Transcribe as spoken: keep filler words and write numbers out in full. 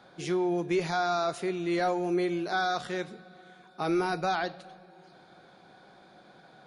جو بها في اليوم الآخر. أما بعد،